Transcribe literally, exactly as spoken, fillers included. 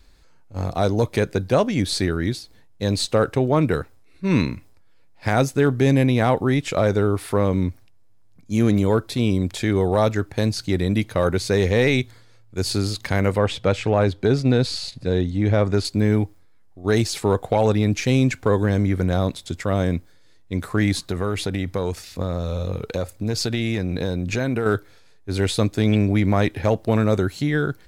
Uh, I look at the W Series and start to wonder, hmm, has there been any outreach either from you and your team to a Roger Penske at IndyCar to say, hey, this is kind of our specialized business. Uh, you have this new race for equality and change program you've announced to try and increase diversity, both uh, ethnicity and, and gender. Is there something we might help one another here?